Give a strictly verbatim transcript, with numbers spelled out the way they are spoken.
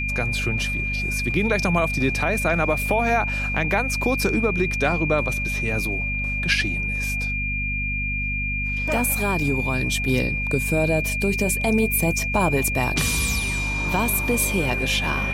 ganz schön schwierig ist. Wir gehen gleich nochmal auf die Details ein, aber vorher ein ganz kurzer Überblick darüber, was bisher so geschehen ist. Das Radiorollenspiel, gefördert durch das M I Z Babelsberg. Was bisher geschah.